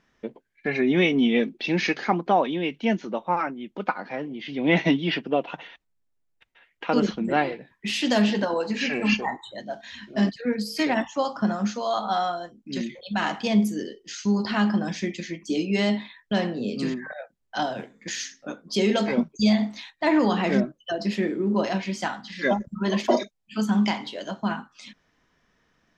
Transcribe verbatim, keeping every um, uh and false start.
这是因为你平时看不到，因为电子的话你不打开，你是永远意识不到它它的存在的。是的，是的，我就是这种感觉的。嗯、呃，就是虽然说可能说呃，就是你把电子书，它可能是就是节约了你就是。嗯呃，呃，节约了空间，但是我还是觉得，就是如果要是想，就是所谓的收收藏感觉的话，